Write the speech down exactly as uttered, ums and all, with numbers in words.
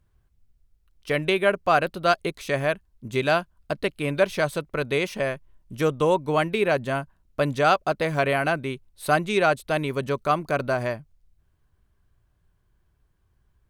ਚੰਡੀਗੜ੍ਹ ਭਾਰਤ ਦਾ ਇੱਕ ਸ਼ਹਿਰ, ਜ਼ਿਲ੍ਹਾ ਅਤੇ ਕੇਂਦਰ ਸ਼ਾਸਤ ਪ੍ਰਦੇਸ਼ ਹੈ ਜੋ ਦੋ ਗੁਆਂਢੀ ਰਾਜਾਂ ਪੰਜਾਬ ਅਤੇ ਹਰਿਆਣਾ ਦੀ ਸਾਂਝੀ ਰਾਜਧਾਨੀ ਵਜੋਂ ਕੰਮ ਕਰਦਾ ਹੈ।